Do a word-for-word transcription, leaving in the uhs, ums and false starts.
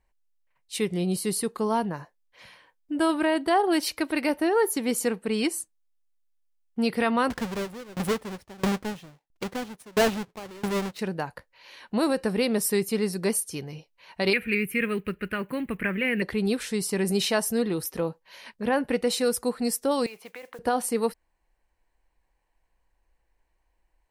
Чуть ли не сюсюкала она. «Добрая Дарлочка приготовила тебе сюрприз?» Некромантка бродила где-то на втором этаже и, кажется, даже полезла на чердак. Мы в это время суетились в гостиной. Реф левитировал под потолком, поправляя накренившуюся разнесчастную люстру. Гран притащил из кухни стол и теперь пытался его